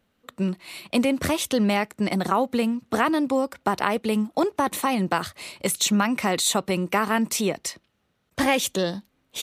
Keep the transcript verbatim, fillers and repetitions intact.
In den Prechtelmärkten in Raubling, Brannenburg, Bad Aibling und Bad Feilenbach ist Schmankerl-Shopping garantiert. Prechtel.